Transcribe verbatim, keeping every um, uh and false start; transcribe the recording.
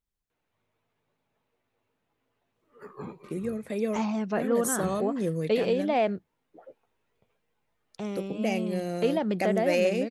Kiểu vô phải vô À vậy rất là luôn á hả? sớm, Ủa, nhiều người ý canh ý lắm. là Tôi cũng đang, à, ý ơ, là mình tới canh đấy là mình vé. mới